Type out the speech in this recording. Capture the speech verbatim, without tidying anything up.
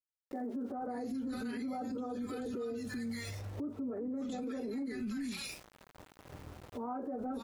सरकार आएगी जो दूसरी बार चुनाव जीतेंगे कुछ महीने के अंदर ही पाँच अगस्त